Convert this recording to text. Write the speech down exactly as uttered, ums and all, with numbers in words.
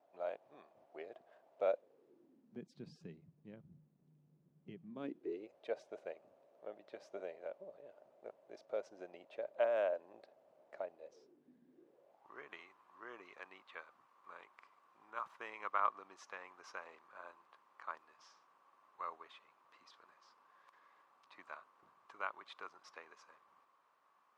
Like, hmm, weird. But let's just see, yeah? It might be just the thing. It might be just the thing that, oh yeah, look, this person's a Nietzsche and kindness. Really, really a Nietzsche. Like, nothing about them is staying the same, and kindness, well-wishing, peacefulness, to that, to that which doesn't stay the same.